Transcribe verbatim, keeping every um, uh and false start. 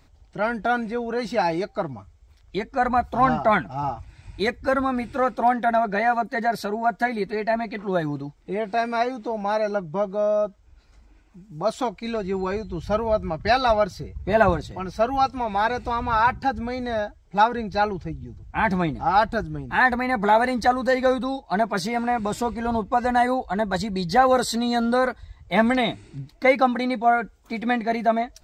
ત્રણ ટન જેવું રહેશે આ એકરમાં. એકરમાં ત્રણ ટન. હા, એકરમાં મિત્રો ત્રણ ટન. હવે ગયા વખતે જયારે શરૂઆત થયેલી તો એ ટાઈમે કેટલું આવ્યું હતું? એ ટાઈમે આવ્યું હતું મારે લગભગ બસો કિલો જેવું આવ્યું હતું શરૂઆતમાં, પહેલા વર્ષે. પહેલા વર્ષે પણ શરૂઆતમાં મારે તો આમાં આઠ જ મહિને ફ્લાવરિંગ ચાલુ થઈ ગયું હતું. આઠ મહિને? આઠ જ મહિને આઠ મહિને ફ્લાવરિંગ ચાલુ થઈ ગયું હતું. અને પછી એમને બસો કિલોનું ઉત્પાદન આવ્યું. અને પછી બીજા વર્ષની અંદર એમણે કઈ કંપનીની ટ્રીટમેન્ટ કરી તમે?